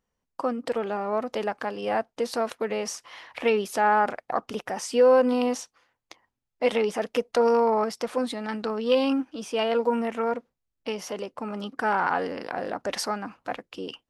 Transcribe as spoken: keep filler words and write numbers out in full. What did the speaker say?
Controlador de la calidad de software es revisar aplicaciones, eh, revisar que todo esté funcionando bien y si hay algún error, eh, se le comunica al- a la persona para que